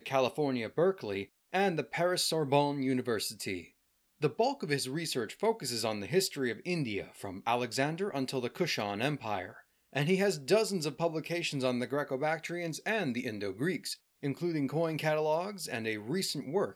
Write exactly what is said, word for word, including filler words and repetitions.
California, Berkeley, and the Paris Sorbonne University. The bulk of his research focuses on the history of India from Alexander until the Kushan Empire, and he has dozens of publications on the Greco-Bactrians and the Indo-Greeks, including coin catalogs and a recent work